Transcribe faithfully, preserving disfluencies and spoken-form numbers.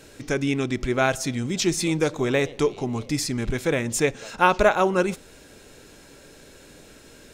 cittadino di privarsi di un vice sindaco eletto con moltissime preferenze apra a una riflessione